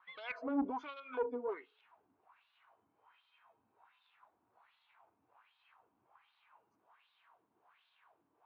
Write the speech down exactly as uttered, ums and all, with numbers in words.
batsman दूसरा run लेते हुए